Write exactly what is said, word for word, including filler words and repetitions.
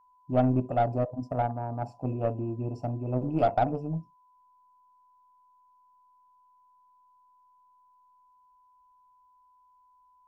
Yang dipelajari selama Mas kuliah di jurusan geologi apa aja sih Mas?